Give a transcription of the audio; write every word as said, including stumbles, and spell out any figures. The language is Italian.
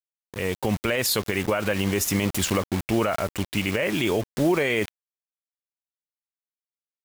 eh, complesso che riguarda gli investimenti sulla cultura a tutti i livelli, oppure